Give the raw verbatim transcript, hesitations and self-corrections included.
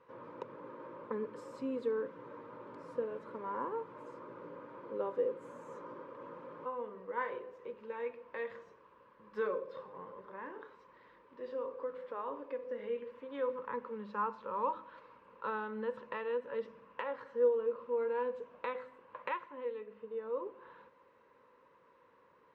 een Caesar salad gemaakt. Love it. Alright, ik lijk echt dood gewoon oprecht. Het is al kort voor twaalf. Ik heb de hele video van aankomende zaterdag um, net geëdit. Hij is echt heel leuk geworden. Het is echt, echt een hele leuke video.